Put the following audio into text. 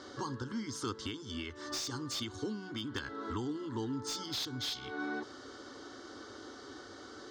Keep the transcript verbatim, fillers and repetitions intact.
望得绿色田野响起轰鸣的隆隆鸡声时，